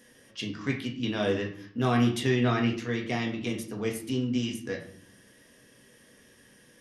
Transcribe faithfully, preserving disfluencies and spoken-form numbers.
In cricket, you know, the ninety-two ninety-three game against the West Indies, the